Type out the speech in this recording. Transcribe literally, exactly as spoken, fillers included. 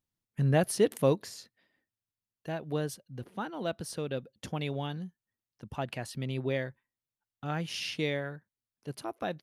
And that's it, folks. That was the final episode of twenty-one, the podcast mini, where I share the top five